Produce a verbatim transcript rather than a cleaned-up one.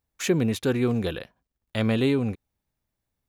खुबशे मिनिस्टर येवन गेले, एम एल ए येवन